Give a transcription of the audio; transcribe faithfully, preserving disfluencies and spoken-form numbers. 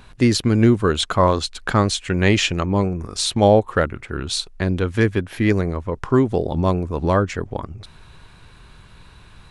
These maneuvers caused consternation among the small creditors and a vivid feeling of approval among the larger ones.